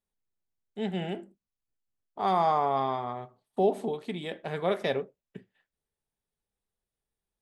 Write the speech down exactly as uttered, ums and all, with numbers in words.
Uhum. Ah, fofo, eu queria. Agora eu quero.